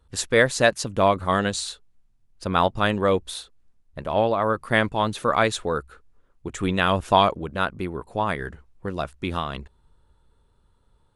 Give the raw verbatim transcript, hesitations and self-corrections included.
the spare sets of dog harness, some alpine ropes, and all our crampons for ice work, which we now thought would not be required, were left behind.